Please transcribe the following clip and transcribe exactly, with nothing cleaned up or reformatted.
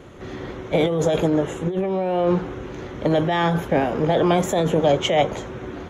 And it was like in the living room, in the bathroom. Like my son's room, I checked.